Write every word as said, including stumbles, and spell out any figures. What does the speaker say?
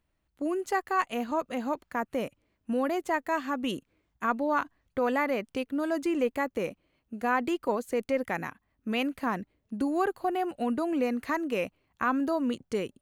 ᱯᱩᱱ ᱪᱟᱠᱟ ᱮᱦᱚᱵ ᱮᱦᱚᱵ ᱠᱟᱛᱮ ᱢᱚᱬᱮ ᱪᱟᱠᱟ ᱦᱟᱹᱵᱤᱡ ᱟᱵᱚᱣᱟᱜ ᱴᱚᱞᱟᱨᱮ ᱴᱮᱠᱱᱳᱞᱚᱡᱤ ᱞᱮᱠᱟᱛᱮ ᱜᱟᱹᱰᱤ ᱠᱚ ᱥᱮᱴᱮᱨ ᱠᱟᱱᱟ, ᱢᱮᱱᱠᱷᱟᱱ ᱫᱩᱣᱟᱹᱨ ᱠᱷᱚᱱᱮᱢ ᱚᱰᱳᱝ ᱞᱮᱱᱠᱷᱟᱱ ᱜᱮ ᱟᱢ ᱫᱚ ᱢᱤᱫᱴᱮᱡ